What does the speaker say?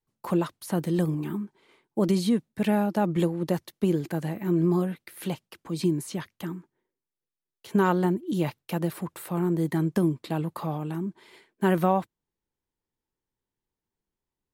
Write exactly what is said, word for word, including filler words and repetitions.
kollapsade lungan och det djupröda blodet bildade en mörk fläck på jeansjackan. Knallen ekade fortfarande i den dunkla lokalen när vapen